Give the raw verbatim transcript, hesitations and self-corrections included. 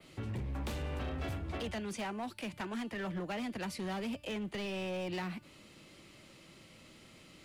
Y te anunciamos que estamos entre los lugares, entre las ciudades, entre las